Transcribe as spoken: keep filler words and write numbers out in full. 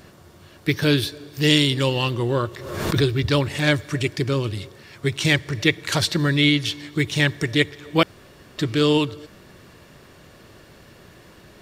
because they no longer work, because we don't have predictability. We can't predict customer needs. We can't predict what to build.